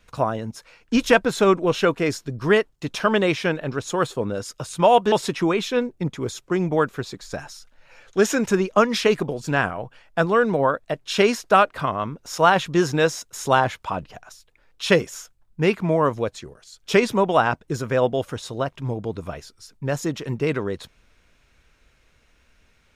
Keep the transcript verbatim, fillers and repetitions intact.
clients. Each episode will showcase the grit, determination, and resourcefulness, a small business situation into a springboard for success. Listen to The Unshakables now and learn more at chase.com slash business slash podcast. Chase, make more of what's yours. Chase mobile app is available for select mobile devices. Message and data rates